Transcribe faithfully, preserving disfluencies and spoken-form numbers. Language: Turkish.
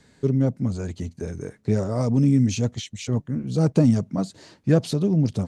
yorum yapmaz erkeklerde. Ya, "Aa, bunu giymiş yakışmış." Yok. Zaten yapmaz. Yapsa da umursamaz.